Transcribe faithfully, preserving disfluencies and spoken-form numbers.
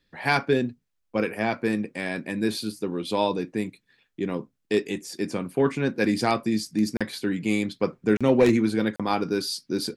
happened, but it happened, and and this is the result. I think, you know, it, it's it's unfortunate that he's out these these next three games, but there's no way he was going to come out of this this